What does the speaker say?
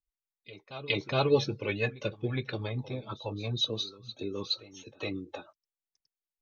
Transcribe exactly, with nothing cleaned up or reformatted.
El cargo se proyecta públicamente a comienzos de los setenta.